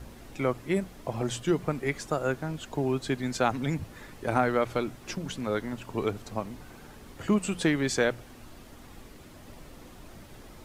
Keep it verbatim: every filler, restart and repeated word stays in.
Log ind og hold styr på en ekstra adgangskode til din samling. Jeg har i hvert fald tusind adgangskoder efterhånden. Pluto T V's app.